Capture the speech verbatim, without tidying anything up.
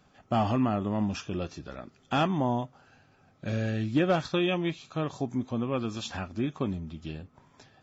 به هر حال مردم هم مشکلاتی دارن. اما یه وقتایی هم یکی کار خوب میکنه باید ازش تقدیر کنیم دیگه.